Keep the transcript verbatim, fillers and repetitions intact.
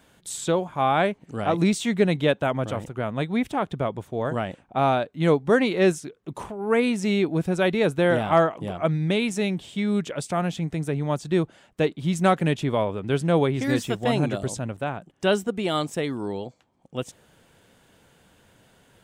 so high, right. at least you're going to get that much right. off the ground. Like we've talked about before. Right. Uh, you know, Bernie is crazy with his ideas. There yeah, are yeah. amazing, huge, astonishing things that he wants to do that he's not going to achieve all of them. There's no way he's going to achieve thing, one hundred percent though. Of that. Does the Beyonce rule? Let's